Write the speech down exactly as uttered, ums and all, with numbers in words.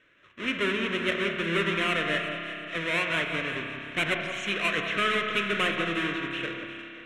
We believe, and yet we've been living out of it a wrong identity. God, help us to see our eternal kingdom identity as your children.